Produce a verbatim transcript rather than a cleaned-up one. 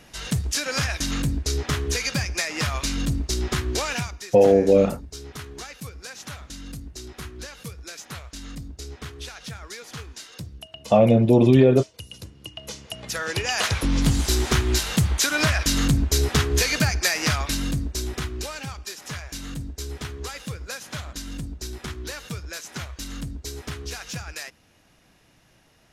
Oh ouais. Aynen durduğu yerde.